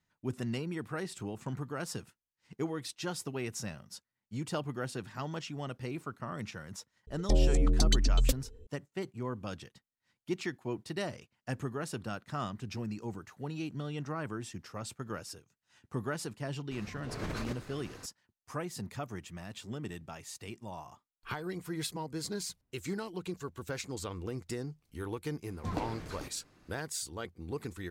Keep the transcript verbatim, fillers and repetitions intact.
with the Name Your Price tool from Progressive. It works just the way it sounds. You tell Progressive how much you want to pay for car insurance, and they'll show you coverage options that fit your budget. Get your quote today at Progressive dot com to join the over twenty-eight million drivers who trust Progressive. Progressive Casualty Insurance Company and Affiliates. Price and coverage match limited by state law. Hiring for your small business? If you're not looking for professionals on LinkedIn, you're looking in the wrong place. That's like looking for your